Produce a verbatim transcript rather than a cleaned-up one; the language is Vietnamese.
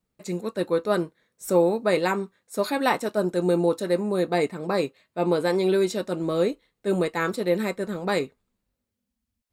Chính quốc tế cuối tuần số bảy mươi lăm, số khép lại cho tuần từ mười một cho đến mười bảy tháng bảy và mở ra nhanh lưu ý cho tuần mới từ mười tám cho đến hai mươi tư tháng bảy.